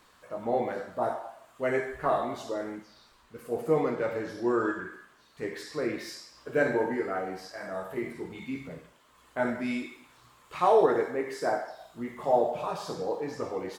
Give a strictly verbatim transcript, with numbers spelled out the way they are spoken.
at the moment, but when it comes, when the fulfillment of his word takes place, then we'll realize and our faith will be deepened. And the power that makes that recall possible is the Holy